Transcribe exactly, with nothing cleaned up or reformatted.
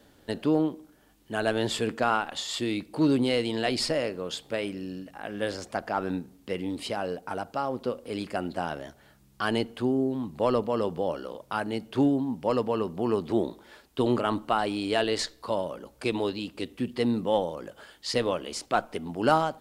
Netun, nella mensurca sui cudugni in laisego, spei le staccaven per un fial alla pauto e li cantaven. A Netun, bolo bolo bolo, a Netun, bolo bolo bolo dun, tu gran pai alle scolo, che mo di che tu te imbolo, se vuole spatte imbulato.